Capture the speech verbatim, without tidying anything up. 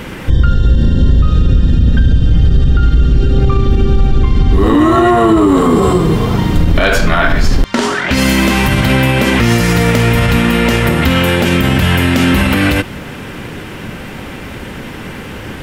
Ooh, that's nice.